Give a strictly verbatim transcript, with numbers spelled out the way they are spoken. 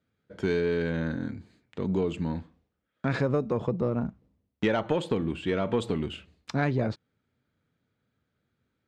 ε, τον κόσμο. Αχ, εδώ το έχω τώρα. Ιεραπόστολους, Ιεραπόστολους. Α, γεια σου.